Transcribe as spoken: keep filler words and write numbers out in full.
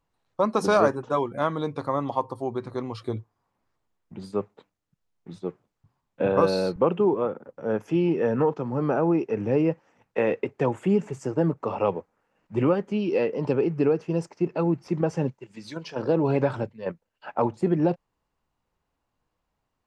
فانت ساعد بالظبط. الدوله، اعمل انت كمان محطه فوق بيتك، ايه المشكله؟ بالظبط. بالظبط. آه بس. برضو آه آه، في آه نقطة مهمة قوي اللي هي آه التوفير في استخدام الكهرباء. دلوقتي آه انت بقيت دلوقتي في ناس كتير قوي تسيب مثلا التلفزيون شغال وهي داخلة تنام، او تسيب اللاب